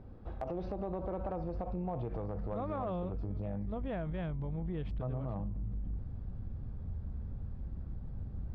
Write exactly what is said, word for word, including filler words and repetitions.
A to wiesz co, to dopiero teraz w ostatnim modzie to zaktualizowałem. No, no, tego, co no wiem, wiem, bo mówiłeś wtedy. No, no, no.